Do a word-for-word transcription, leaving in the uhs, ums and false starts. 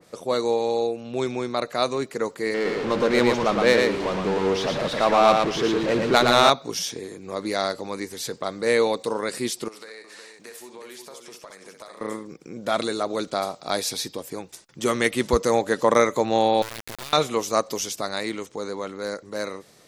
Juego muy muy marcado y creo que no teníamos plan B. Cuando se atascaba pues, el, el plan A, pues eh, no había, como dices, ese plan B o otros registros de, de futbolistas pues para intentar darle la vuelta a esa situación. Yo en mi equipo tengo que correr como más, los datos están ahí, los puede volver, ver